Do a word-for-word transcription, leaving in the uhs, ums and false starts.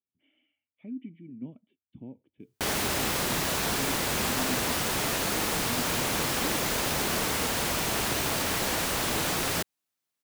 How did you not talk to...